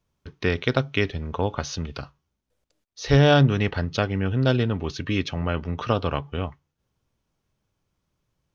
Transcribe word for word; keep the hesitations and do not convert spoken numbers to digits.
그때 깨닫게 된 것 같습니다. 새하얀 눈이 반짝이며 흩날리는 모습이 정말 뭉클하더라고요.